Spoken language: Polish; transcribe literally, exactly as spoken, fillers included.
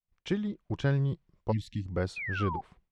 czyli uczelni polskich bez Żydów.